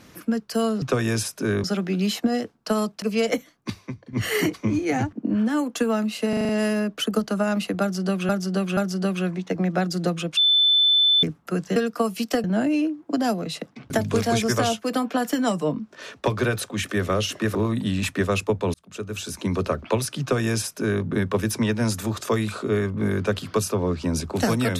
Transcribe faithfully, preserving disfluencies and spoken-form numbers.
My to, to jest, y... zrobiliśmy, to trwie. I ja nauczyłam się, przygotowałam się bardzo dobrze, bardzo dobrze, bardzo dobrze. Witek mnie bardzo dobrze płyty. Tylko Witek, no i udało się. Ta płyta została płytą platynową. Po grecku śpiewasz, śpiewasz i śpiewasz po polsku przede wszystkim, bo tak, polski to jest powiedzmy jeden z dwóch twoich takich podstawowych języków, tak, bo nie wiem,